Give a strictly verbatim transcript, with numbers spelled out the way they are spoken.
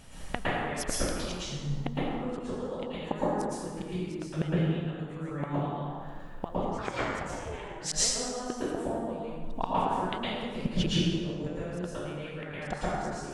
Specification and approval in accordance with the views of many of overall, while his threats still the formal offer an advocacy with those of the neighboring aristocracy.